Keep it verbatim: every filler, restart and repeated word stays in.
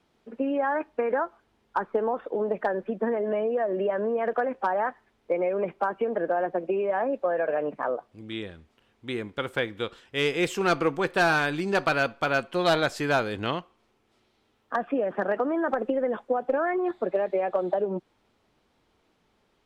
actividades, pero hacemos un descansito en el medio el día miércoles para tener un espacio entre todas las actividades y poder organizarlas. Bien, bien, perfecto. Eh, es una propuesta linda para, para todas las edades, ¿no? Así es, se recomienda a partir de los cuatro años, porque ahora te voy a contar un